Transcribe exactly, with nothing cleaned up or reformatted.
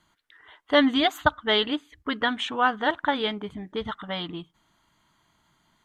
Tamedyazt taqbaylit tewwi-d amecwar d alqayan di tmetti taqbaylit.